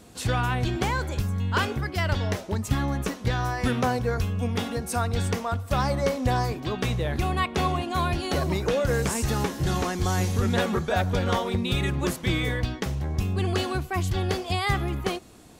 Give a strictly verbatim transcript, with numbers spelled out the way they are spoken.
Try. You nailed it. Unforgettable. One talented guy. Reminder, we'll meet in Tanya's room on Friday night. We'll be there. You're not going, are you? Get me orders. I don't know, I might. Remember back when all we needed was beer. When we were freshmen and everything